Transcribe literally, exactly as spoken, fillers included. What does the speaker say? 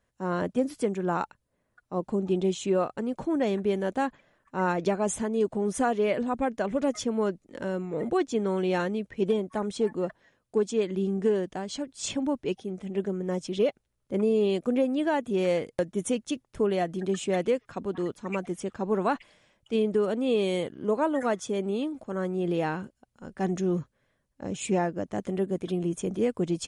아电子建筑啦어 콘딘제 쉬어 아니 콩다 엠베나다 아 야가산이 공사레 라파르다 로다 쳔모 몽보지 농리 아니 페덴 담셰고 고제 링거다 샤 쳔보 베킨 던르가 나지레 데니 군제 니가 디 디체직 톨이야 딘제 쉬야데 가보도 참마 디체 가보러와 딘도 아니 로가로가 체니 코나니리아 간주 쉬야가 다 던르가 드링리 첸데 고지